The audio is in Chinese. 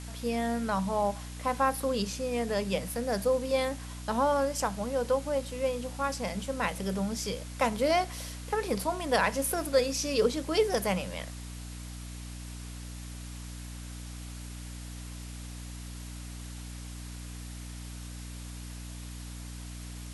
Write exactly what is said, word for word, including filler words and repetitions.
篇，然后开发出一系列的衍生的周边，然后小朋友都会去愿意去花钱去买这个东西，感觉他们挺聪明的，而且设置了一些游戏规则在里面。